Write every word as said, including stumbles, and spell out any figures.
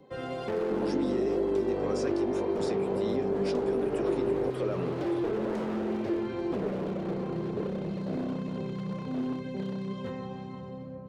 En juillet, il est pour la cinquième fois consécutive champion de Turquie du contre-la-montre.